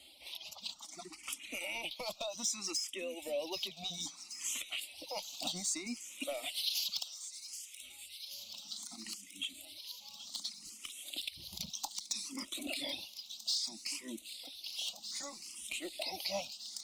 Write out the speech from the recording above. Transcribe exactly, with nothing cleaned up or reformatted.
This is a skill, bro. Look at me. Can you see? No. I'm just Asian, man. This is my pinky. So cute. So cute. Cute pinky.